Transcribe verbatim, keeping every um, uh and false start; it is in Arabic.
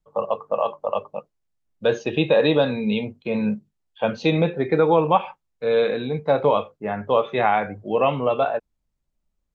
اكتر اكتر اكتر اكتر. بس في تقريبا يمكن خمسين متر كده جوه البحر، آه، اللي انت هتقف يعني تقف فيها عادي، ورمله بقى